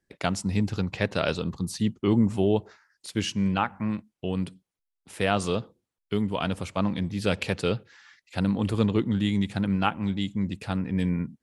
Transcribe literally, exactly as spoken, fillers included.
ganzen hinteren Kette, also im Prinzip irgendwo zwischen Nacken und Ferse, irgendwo eine Verspannung in dieser Kette. Die kann im unteren Rücken liegen, die kann im Nacken liegen, die kann in den